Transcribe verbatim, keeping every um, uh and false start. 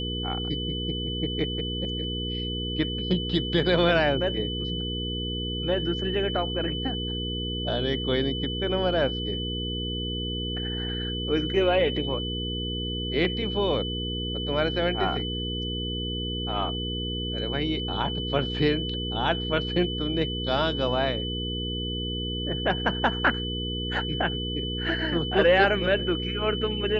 हाँ। कितने कितने नंबर आए मैं उसके? मैं दूसरी जगह टॉप कर गया। अरे कोई नहीं, कितने नंबर आए उसके? उसके भाई एटी फोर। एटी फोर और तुम्हारे सेवेंटी हाँ सिक्स हाँ। अरे भाई ये आठ परसेंट, आठ परसेंट तुमने कहाँ गवाए? अरे यार मैं दुखी और तुम मुझे